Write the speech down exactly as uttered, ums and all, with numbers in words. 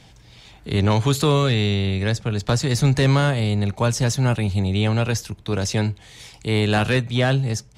Eh, no, justo, eh, gracias por el espacio. Es un tema en el cual se hace una reingeniería, una reestructuración. Eh, la red vial es